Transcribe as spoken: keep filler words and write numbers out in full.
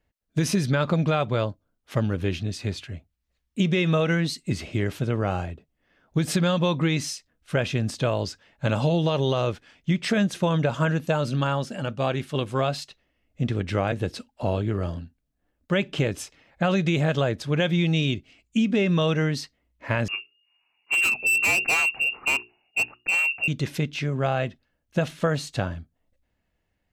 This is Malcolm Gladwell from Revisionist History. eBay Motors is here for the ride. With some elbow grease, fresh installs, and a whole lot of love, you transformed one hundred thousand miles and a body full of rust into a drive that's all your own. Brake kits, L E D headlights, whatever you need, eBay Motors has to fit your ride the first time.